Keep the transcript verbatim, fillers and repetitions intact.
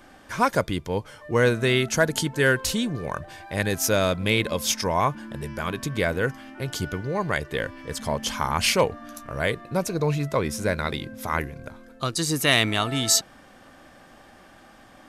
Hakka people, where they try to keep their tea warm, and it's uh, made of straw, and they bound it together and keep it warm right there. It's called 茶寿 All right? 那这个东西到底是在哪里发源的？呃，这是在苗栗